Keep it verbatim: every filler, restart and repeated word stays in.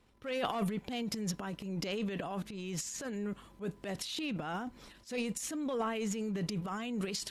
prayer of repentance by King David after his sin with Bathsheba. So it's symbolizing the divine restoration